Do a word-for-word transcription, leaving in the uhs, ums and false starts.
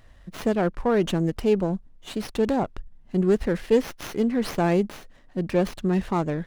set our porridge on the table, she stood up, and with her fists in her sides, addressed my father.